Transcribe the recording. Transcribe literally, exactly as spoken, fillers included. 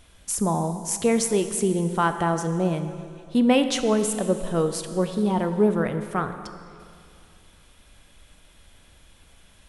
Small, scarcely exceeding five thousand men, he made choice of a post where he had a river in front.